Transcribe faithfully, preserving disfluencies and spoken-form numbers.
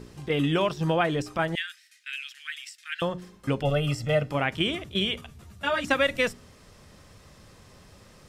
de Lords Mobile España, Lords Mobile Hispano, lo podéis ver por aquí y vais a ver que es